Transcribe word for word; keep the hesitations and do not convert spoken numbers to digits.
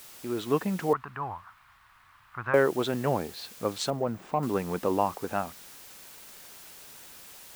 He was looking toward the door, for there was a noise of someone fumbling with the lock without.